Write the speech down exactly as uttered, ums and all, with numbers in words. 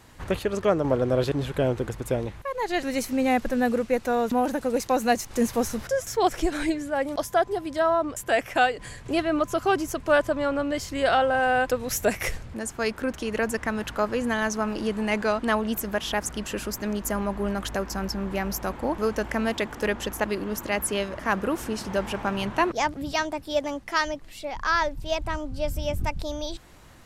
Tak się rozglądam, ale na razie nie szukałem tego specjalnie. Fajna rzecz, ludzie się wymieniają potem na grupie, to można kogoś poznać w ten sposób. To jest słodkie moim zdaniem. Ostatnio widziałam steka. Nie wiem o co chodzi, co poeta miał na myśli, ale to był stek. Na swojej krótkiej drodze kamyczkowej znalazłam jednego na ulicy Warszawskiej przy szóstym Liceum Ogólnokształcącym w Białymstoku. Był to kamyczek, który przedstawił ilustrację Habrów, jeśli dobrze pamiętam. Ja widziałam taki jeden kamyk przy Alfie, tam gdzie jest taki miś.